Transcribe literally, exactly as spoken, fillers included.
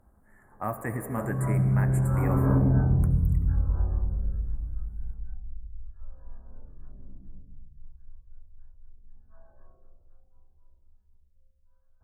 after his mother team matched the offer.